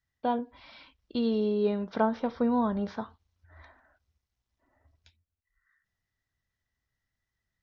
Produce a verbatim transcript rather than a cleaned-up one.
tal. Y en Francia fuimos a Niza.